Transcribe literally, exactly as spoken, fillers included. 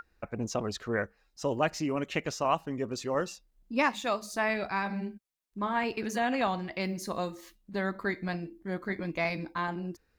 happened in somebody's career. So Lexi, you want to kick us off and give us yours? Yeah, sure. So um, my it was early on in sort of the recruitment recruitment game, and